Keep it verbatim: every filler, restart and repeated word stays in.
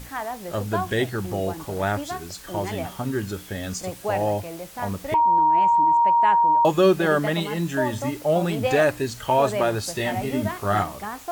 of the Baker Bowl collapses, causing hundreds of fans to fall on the pitch. Although there are many injuries, the only death is caused by the stampeding crowd.